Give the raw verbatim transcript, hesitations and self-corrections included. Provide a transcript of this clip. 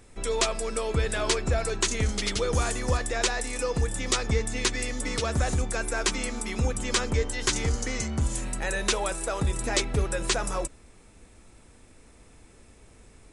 Towa munowe na otalo chimbi we wali watalalilo mutima ngeti bimbi wasanduka savimbi mutima ngeti shimbi. And I know I sound entitled and somehow